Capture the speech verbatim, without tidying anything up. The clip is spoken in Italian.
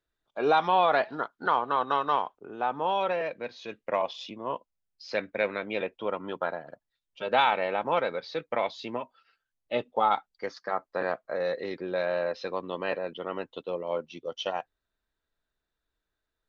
L'amore, no, no, no, no, no, l'amore verso il prossimo, sempre una mia lettura, un mio parere, cioè dare l'amore verso il prossimo, è qua che scatta eh, il, secondo me, il ragionamento teologico, cioè